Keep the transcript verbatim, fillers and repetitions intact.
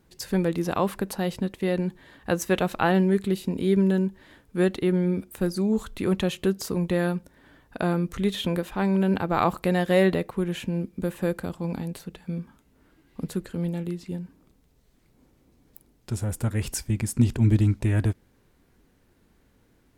zu filmen, weil diese aufgezeichnet werden. Also es wird auf allen möglichen Ebenen, wird eben versucht, die Unterstützung der ähm, politischen Gefangenen, aber auch generell der kurdischen Bevölkerung einzudämmen und zu kriminalisieren. Das heißt, der Rechtsweg ist nicht unbedingt der, der